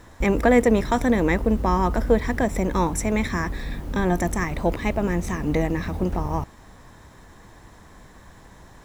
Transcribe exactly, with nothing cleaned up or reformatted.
แอมก็เลยจะมีข้อเสนอมาให้คุณปอก็คือถ้าเกิดเซ็นออกใช่ไหมคะเออเราจะจ่ายทบให้ประมาณสามเดือนนะคะคุณปอ